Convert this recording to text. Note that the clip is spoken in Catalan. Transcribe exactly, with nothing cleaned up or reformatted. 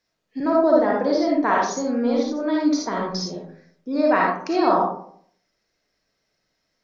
No podrà presentar-se més d'una instància, llevat que o.